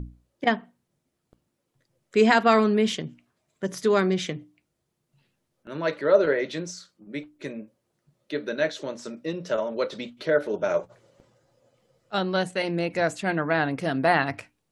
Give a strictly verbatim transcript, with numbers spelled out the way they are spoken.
Yeah. We have our own mission. Let's do our mission. And unlike your other agents, we can give the next one some intel on what to be careful about. Unless they make us turn around and come back.